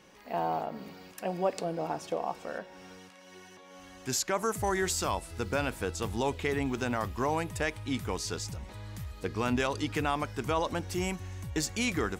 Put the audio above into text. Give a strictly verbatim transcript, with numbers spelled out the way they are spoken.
um, and what Glendale has to offer. Discover for yourself the benefits of locating within our growing tech ecosystem. The Glendale Economic Development Team is eager to